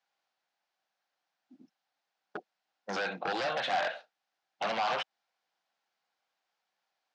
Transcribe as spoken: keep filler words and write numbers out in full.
بجد والله مش عارف، أنا ما أعرفش